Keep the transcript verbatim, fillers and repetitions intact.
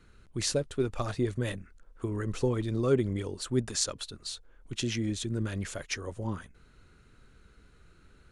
We slept with a party of men who were employed in loading mules with this substance, which is used in the manufacture of wine.